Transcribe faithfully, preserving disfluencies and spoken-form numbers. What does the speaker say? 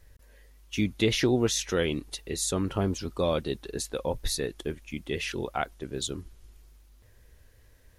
Judicial restraint is sometimes regarded as the opposite of judicial activism.